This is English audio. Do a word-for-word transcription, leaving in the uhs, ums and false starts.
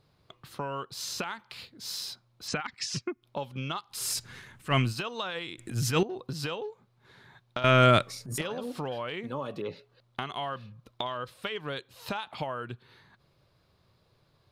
for sacks sacks of nuts from Zille Zil Zil uh Ilfroy. No idea. And our our favorite Fat Hard